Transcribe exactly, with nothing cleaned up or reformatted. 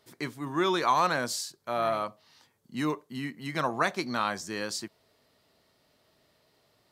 If we're really honest, uh, right. you, you, you're going to recognize this. If